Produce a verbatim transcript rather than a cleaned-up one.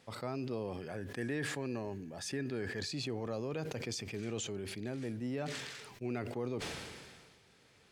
Trabajando al teléfono, haciendo ejercicios borradores hasta que se generó sobre el final del día un acuerdo.